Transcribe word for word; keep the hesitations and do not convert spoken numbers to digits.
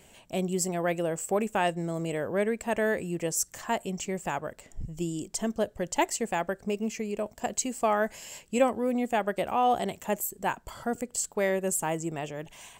And using a regular forty-five millimeter rotary cutter, you just cut into your fabric. The template protects your fabric, making sure you don't cut too far, you don't ruin your fabric at all, and it cuts that perfect square the size you measured.